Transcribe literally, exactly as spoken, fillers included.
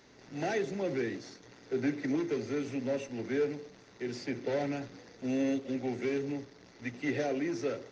Mais uma vez, eu digo que muitas vezes o nosso governo, ele se torna um, um governo de que realiza